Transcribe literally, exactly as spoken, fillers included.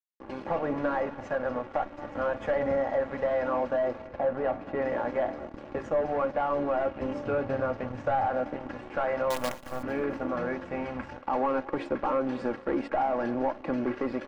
Probably ninety percent of my practice, and I train here every day and all day, every opportunity I get. It's all worn down where I've been stood and I've been sat and I've been just trying all my, my moves and my routines. I want to push the boundaries of freestyle and what can be physically